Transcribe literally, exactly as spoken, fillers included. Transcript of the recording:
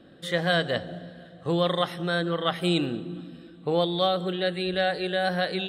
شهادة هو الرحمن الرحيم، هو الله الذي لا إله إلا